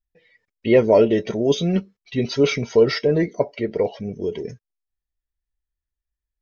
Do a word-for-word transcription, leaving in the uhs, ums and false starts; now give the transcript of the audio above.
Bärwalde-Drosen, die inzwischen vollständig abgebrochen wurde.